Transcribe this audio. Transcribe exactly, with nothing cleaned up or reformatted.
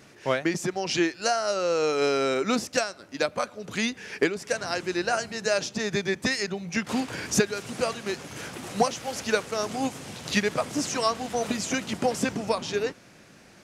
Ouais. Mais il s'est mangé là, euh, le scan, il n'a pas compris. Et le scan a révélé l'arrivée des H T et des D T. Et donc du coup, ça lui a tout perdu. Mais moi je pense qu'il a fait un move, qu'il est parti sur un move ambitieux qu'il pensait pouvoir gérer.